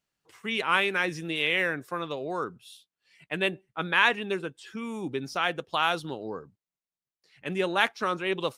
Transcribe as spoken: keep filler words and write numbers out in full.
pre-ionizing the air in front of the orbs. And then imagine there's a tube inside the plasma orb. And the electrons are able to